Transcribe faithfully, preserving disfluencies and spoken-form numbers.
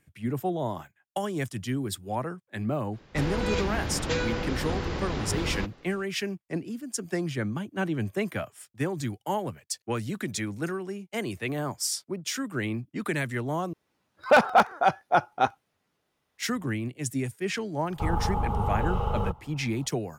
beautiful lawn. All you have to do is water and mow, and they'll do the rest. Weed control, fertilization, aeration, and even some things you might not even think of. They'll do all of it, while you can do literally anything else. With TruGreen, you can have your lawn... TruGreen is the official lawn care treatment provider of the P G A Tour.